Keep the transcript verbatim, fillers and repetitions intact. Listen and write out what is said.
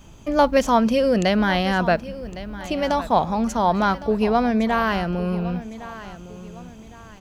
เราไปซ้อมที่อื่นได้ไหมอ่ะแบบที่ไม่ต้องขอห้องซ้อมอ่ะกูคิดว่ามันไม่ได้อ่ะมึง